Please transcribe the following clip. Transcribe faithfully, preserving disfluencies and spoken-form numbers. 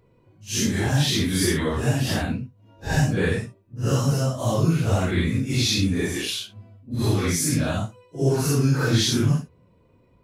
Çünkü her şey düzeliyor derken Pembe daha da ağır darbenin eşiğindedir. Dolayısıyla ortalığı karıştırmak